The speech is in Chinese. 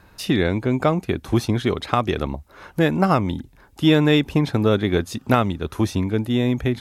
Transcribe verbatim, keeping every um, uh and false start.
气人跟钢铁图形是有差别的吗？那纳米 D N A 拼成的这个纳米的图形跟 D N A 拼